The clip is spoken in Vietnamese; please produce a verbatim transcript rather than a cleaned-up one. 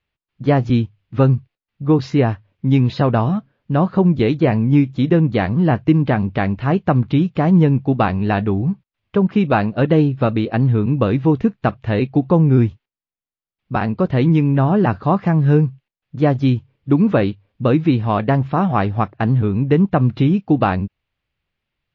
Gia gì, vâng, Gosia, nhưng sau đó, nó không dễ dàng như chỉ đơn giản là tin rằng trạng thái tâm trí cá nhân của bạn là đủ, trong khi bạn ở đây và bị ảnh hưởng bởi vô thức tập thể của con người. Bạn có thể nhưng nó là khó khăn hơn. Gia gì, đúng vậy, bởi vì họ đang phá hoại hoặc ảnh hưởng đến tâm trí của bạn.